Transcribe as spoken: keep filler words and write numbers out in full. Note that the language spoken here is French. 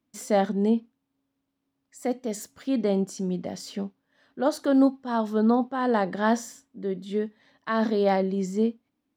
cerner cet esprit d'intimidation, lorsque nous parvenons par la grâce de Dieu à réaliser